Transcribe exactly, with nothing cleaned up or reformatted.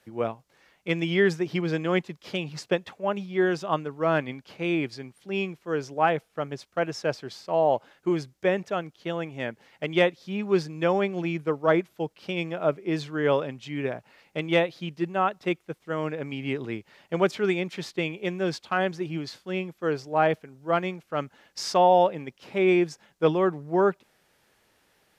well. In the years that he was anointed king, he spent twenty years on the run in caves and fleeing for his life from his predecessor Saul, who was bent on killing him. And yet he was knowingly the rightful king of Israel and Judah. And yet he did not take the throne immediately. And what's really interesting, in those times that he was fleeing for his life and running from Saul in the caves, the Lord worked